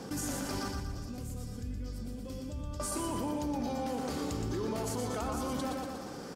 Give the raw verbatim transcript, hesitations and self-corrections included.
Nossas brigas mudam nosso rumo e o nosso caso já